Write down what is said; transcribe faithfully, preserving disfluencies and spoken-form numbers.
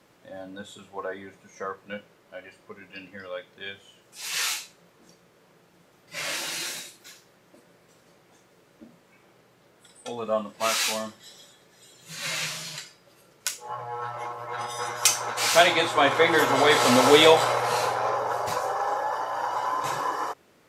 and this is what I use to sharpen it. I just put it in here like this. Pull it on the platform. Kind of gets my fingers away from the wheel.